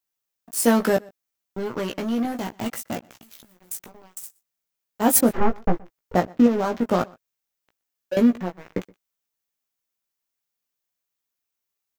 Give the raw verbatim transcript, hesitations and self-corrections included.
So good. Absolutely. And you know that expectation of His goodness, that's what happens. That theological income